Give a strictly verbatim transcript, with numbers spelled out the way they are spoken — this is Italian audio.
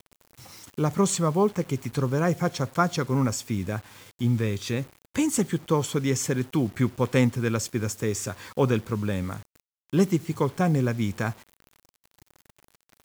La prossima volta che ti troverai faccia a faccia con una sfida, invece, pensa piuttosto di essere tu più potente della sfida stessa o del problema. Le difficoltà nella vita